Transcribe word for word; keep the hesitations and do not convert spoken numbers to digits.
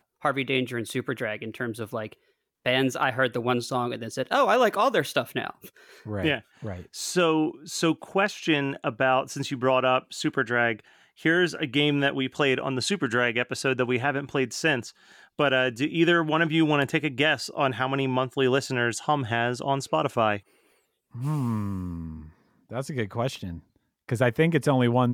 Harvey Danger and Superdrag in terms of like bands I heard the one song and then said, oh, I like all their stuff now. Right. Yeah. Right. So, so question about, since you brought up Superdrag, here's a game that we played on the Superdrag episode that we haven't played since. But uh, do either one of you want to take a guess on how many monthly listeners Hum has on Spotify? Hmm. That's a good question. Because I think it's only one